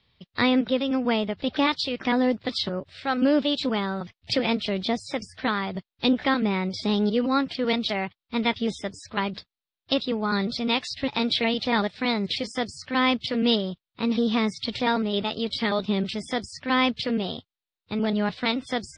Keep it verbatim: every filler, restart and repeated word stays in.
I am giving away the Pikachu-colored Pichu from movie twelve. To enter, just subscribe and comment saying you want to enter and that you subscribed. If you want an extra entry, tell a friend to subscribe to me, and he has to tell me that you told him to subscribe to me. And when your friend subscribes,